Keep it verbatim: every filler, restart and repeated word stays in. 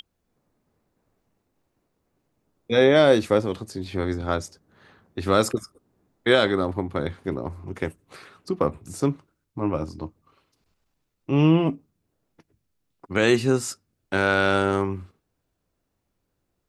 Ja, ja, ich weiß aber trotzdem nicht mehr, wie sie heißt. Ich weiß ganz. Ja, genau, Pompeii, genau. Okay. Super. Siehst du? Man weiß es noch. Hm, welches, ähm,